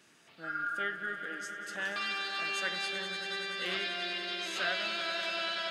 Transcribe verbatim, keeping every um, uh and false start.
And then the third group is ten, on the second string, eight, seven,